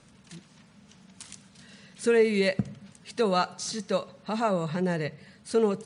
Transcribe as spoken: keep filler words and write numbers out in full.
それゆえ人は父と母を離れ、その